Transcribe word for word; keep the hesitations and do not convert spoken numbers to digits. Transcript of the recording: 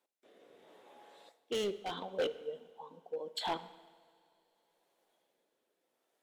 立法委员黄国昌